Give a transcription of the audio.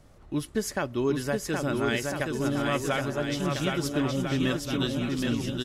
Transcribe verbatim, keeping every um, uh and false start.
Os pescadores, Os pescadores artesanais que atuam nas águas atingidas pelos movimentos de